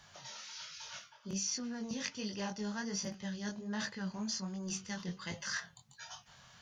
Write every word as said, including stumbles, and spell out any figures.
Les souvenirs qu'il gardera de cette période marqueront son ministère de prêtre.